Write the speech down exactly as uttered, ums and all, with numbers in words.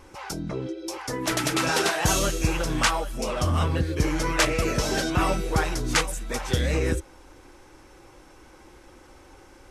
You got an alligator mouth with a hummingbird ass. That mouth right chicks that your ass